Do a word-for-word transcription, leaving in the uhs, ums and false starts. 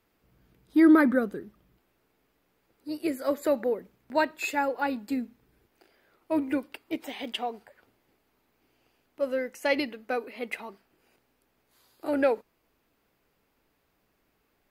Hear my brother. He is oh so bored. What shall I do? Oh look, it's a hedgehog. Brother excited about hedgehog. Oh no.